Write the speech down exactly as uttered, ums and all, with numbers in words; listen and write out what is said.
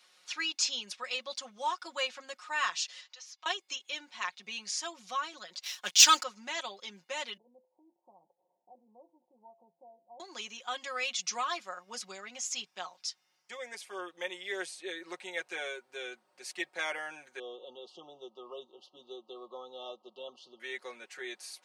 Three teens were able to walk away from the crash, despite the impact being so violent, a chunk of metal embedded in the tree trunk, and emergency workers say only the underage driver was wearing a seatbelt. Doing this for many years, uh, looking at the, the, the skid pattern the, and assuming that the rate of speed that they were going at, the damage to the vehicle and the tree, it's